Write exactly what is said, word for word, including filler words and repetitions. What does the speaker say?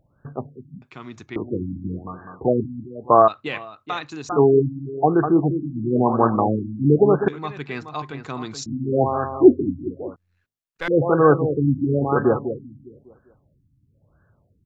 coming to people. But yeah, back to the story. Undertaker one on one night. They're going to put him up against up and coming Seymour. Very similar to